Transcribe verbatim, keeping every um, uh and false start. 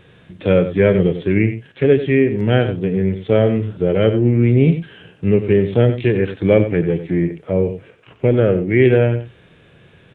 ته زیان رسوي. کله چې مغز د انسان ضرر وویني نو په انسان کې اختلال پیدا کوي او خپله ویره